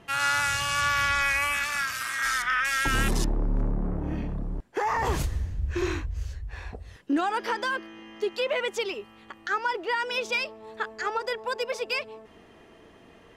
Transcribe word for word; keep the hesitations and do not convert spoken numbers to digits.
নরখাদক, তুই কি ভেবেছিলি আমার গ্রামে এসে আমাদের প্রতিবেশীকে